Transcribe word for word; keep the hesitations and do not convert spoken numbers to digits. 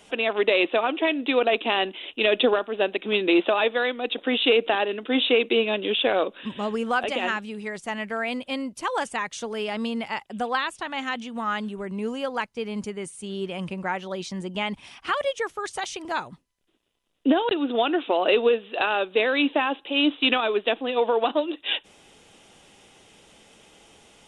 happening every day. So I'm trying to do what I can, you know, to represent the community. So I very much appreciate that and appreciate being on your show. Well, we love Again. to have you here, Senator. And, and tell us, actually, I mean, uh, the last time I had you on, you were newly elected into this seat, and congratulations again. How did your first session go? No, it was wonderful. It was uh, very fast-paced. You know, I was definitely overwhelmed.